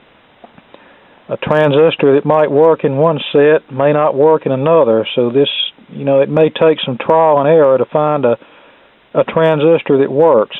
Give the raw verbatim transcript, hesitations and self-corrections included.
a transistor that might work in one set may not work in another. So this, you know, it may take some trial and error to find a, a transistor that works.